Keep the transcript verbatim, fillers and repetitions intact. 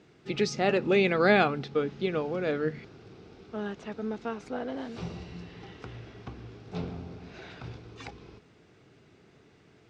if you just had it laying around, but, you know, whatever. Well, that's how come I'm fast learner then.